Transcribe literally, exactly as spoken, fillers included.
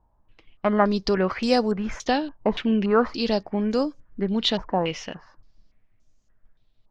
En la mitología budista es un dios iracundo de muchas cabezas.